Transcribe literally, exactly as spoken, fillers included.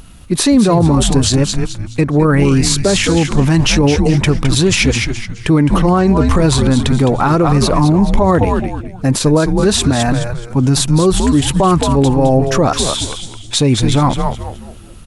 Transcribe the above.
It seemed almost as if it were a special provincial interposition to incline the president to go out of his own party and select this man for this most responsible of all trusts, save his own.